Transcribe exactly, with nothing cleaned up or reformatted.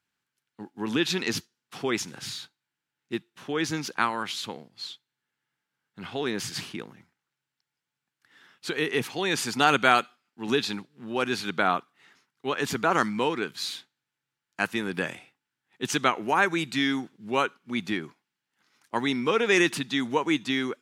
Religion is poisonous. It poisons our souls. And holiness is healing. So if holiness is not about religion, what is it about? Well, it's about our motives at the end of the day. It's about why we do what we do. Are we motivated to do what we do